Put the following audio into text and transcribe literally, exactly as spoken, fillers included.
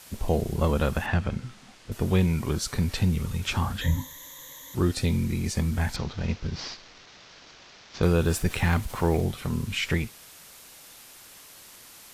The pole lowered over heaven, but the wind was continually charging, rooting these embattled vapors, so that as the cab crawled from street